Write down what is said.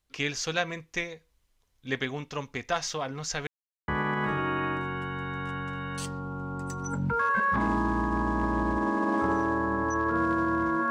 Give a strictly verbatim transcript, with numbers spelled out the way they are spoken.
que él solamente le pegó un trompetazo al no saber.